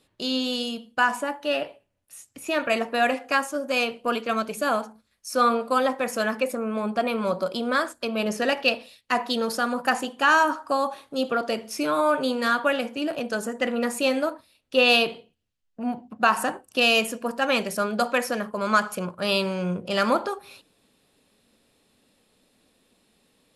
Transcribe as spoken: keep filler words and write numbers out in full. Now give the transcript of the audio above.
Y pasa que s- siempre los peores casos de politraumatizados son con las personas que se montan en moto. Y más en Venezuela que aquí no usamos casi casco, ni protección, ni nada por el estilo. Entonces termina siendo que mm, pasa que supuestamente son dos personas como máximo en, en la moto